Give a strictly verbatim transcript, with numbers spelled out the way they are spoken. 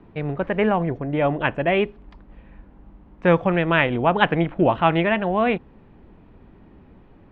เองมึงก็จะได้ลองอยู่คนเดียวมึงอาจจะได้เจอคนใหม่ๆหรือว่ามึงอาจจะมีผัวคราวนี้ก็ได้นะเว้ย